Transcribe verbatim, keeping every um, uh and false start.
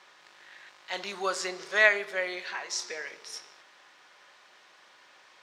And he was in very, very high spirits.